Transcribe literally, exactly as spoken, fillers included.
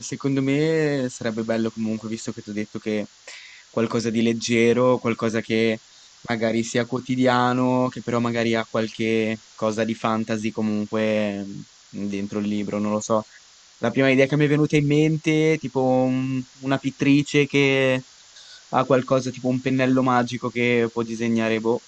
Secondo me sarebbe bello comunque, visto che ti ho detto che qualcosa di leggero, qualcosa che magari sia quotidiano, che però magari ha qualche cosa di fantasy comunque mm, dentro il libro, non lo so. La prima idea che mi è venuta in mente, tipo un- una pittrice che ha qualcosa tipo un pennello magico che può disegnare, boh,